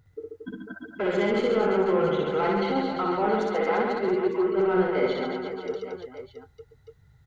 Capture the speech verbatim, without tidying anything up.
Presència de rengolons i planxes amb vores tallats que dificulten la neteja.